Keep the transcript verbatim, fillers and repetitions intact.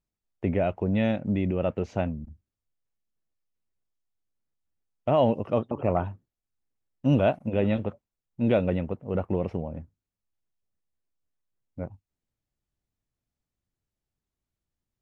Tiga akunnya di dua ratusan. Oh, oke oke lah. Enggak, enggak nyangkut. Enggak, enggak nyangkut. Udah keluar semuanya. Enggak.